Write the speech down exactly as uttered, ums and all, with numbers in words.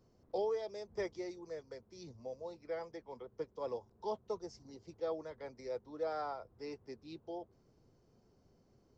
Obviamente aquí hay un hermetismo muy grande con respecto a los costos que significa una candidatura de este tipo.